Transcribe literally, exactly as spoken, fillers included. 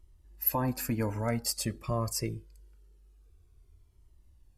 Fight for your right to party.